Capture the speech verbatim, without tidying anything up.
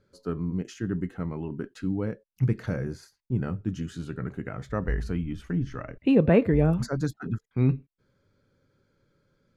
the mixture to become a little bit too wet because, you know, the juices are going to cook out of strawberries. So you use freeze dried. He a baker, y'all. So I just put the, hmm?